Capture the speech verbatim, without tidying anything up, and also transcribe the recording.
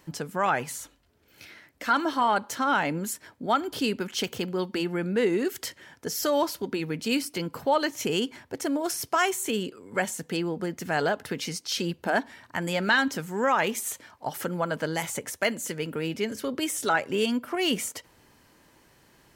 of rice. Come hard times, one cube of chicken will be removed. The sauce will be reduced in quality, but a more spicy recipe will be developed, which is cheaper, and the amount of rice, often one of the less expensive ingredients, will be slightly increased.